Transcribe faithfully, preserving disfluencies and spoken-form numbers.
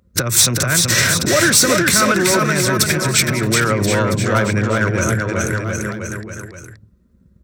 stuff sometimes. What are some of the common road hazards people should be aware of while driving in winter weather?